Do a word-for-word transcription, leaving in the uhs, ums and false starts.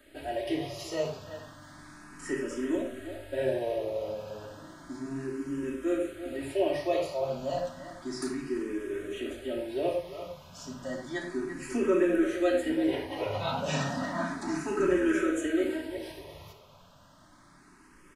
à laquelle il sert très facilement, euh, ils, ils ne peuvent, ils font un choix extraordinaire, qui est celui que Shakespeare nous offre, c'est-à-dire qu'il faut quand même le choix de s'aimer. Il faut quand même le choix de s'aimer.